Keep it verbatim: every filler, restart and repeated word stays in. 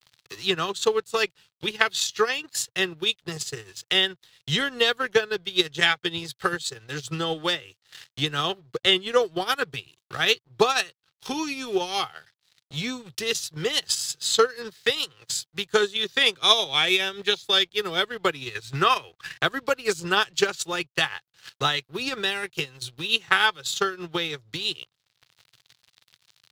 You know, so it's like we have strengths and weaknesses, and you're never going to be a Japanese person. There's no way, you know, and you don't want to be, right? But who you are, you dismiss certain things because you think, oh, I am just like, you know, everybody is. No, everybody is not just like that. Like we Americans, we have a certain way of being.